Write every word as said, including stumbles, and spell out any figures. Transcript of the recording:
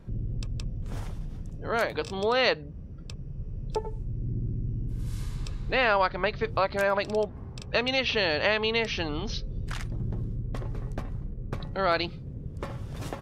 Alright, got some lead. Now I can make I can now make more ammunition, ammunitions. Alrighty.